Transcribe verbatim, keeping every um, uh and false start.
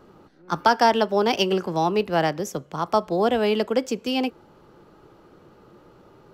அப்பா காரில் போனால் எங்களுக்கு வாமிட் வராது. ஸோ பாப்பா போகிற வழியில் கூட சித்தி எனக்கு